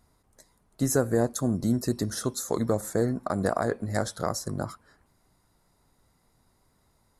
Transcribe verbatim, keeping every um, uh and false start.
Dieser Wehrturm diente dem Schutz vor Überfällen an der alten Heerstraße nach